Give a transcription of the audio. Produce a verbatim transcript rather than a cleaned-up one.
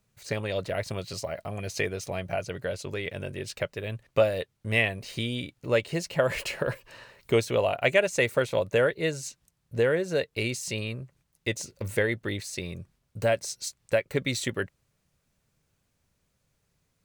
Samuel L. Jackson was just like, I'm going to say this line passive aggressively, and then they just kept it in. But man, he, like, his character goes through a lot. I got to say, first of all, there is there is a, a scene, it's a very brief scene, that's that could be super